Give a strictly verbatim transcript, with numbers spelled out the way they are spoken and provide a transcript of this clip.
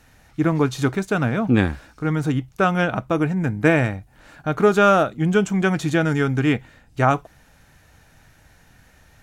이런 걸 지적했잖아요. 네. 그러면서 입당을 압박을 했는데 아, 그러자 윤 전 총장을 지지하는 의원들이 야